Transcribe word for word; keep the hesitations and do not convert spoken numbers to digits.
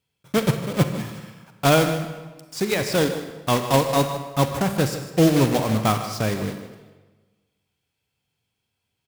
um, so yeah, so I'll, I'll, I'll, I'll preface all of what I'm about to say with